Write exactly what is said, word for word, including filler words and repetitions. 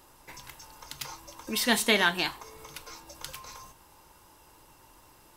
I'm just going to stay down here.